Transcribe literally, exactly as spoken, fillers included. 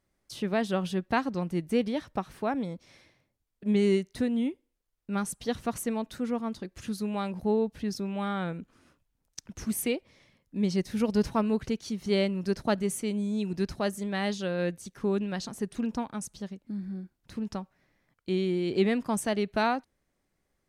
Tu vois, genre, je pars dans des délires parfois, mais mes tenues m'inspirent forcément toujours un truc plus ou moins gros, plus ou moins euh, poussé. Mais j'ai toujours deux, trois mots-clés qui viennent, ou deux, trois décennies, ou deux, trois images euh, d'icônes, machin. C'est tout le temps inspiré. Mmh. Tout le temps. Et, et même quand ça l'est pas,